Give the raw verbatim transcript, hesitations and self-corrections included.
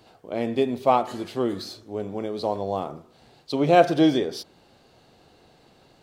and didn't fight for the truth when, when it was on the line. So we have to do this.